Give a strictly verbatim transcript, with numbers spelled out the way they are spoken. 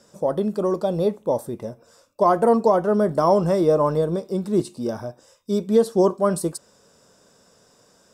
चौदह करोड़ का net profit है। क्वार्टर ऑन क्वार्टर में डाउन है, ईयर ऑन ईयर में इंक्रीज किया है। ईपीएस चार पॉइंट सिक्स